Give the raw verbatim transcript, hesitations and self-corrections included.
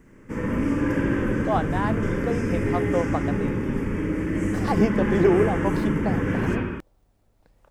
ก่อนหน้านี้ก็ยังเห็นทำตัวปกติใครจะไปรู้เราก็คิดแบบนั้น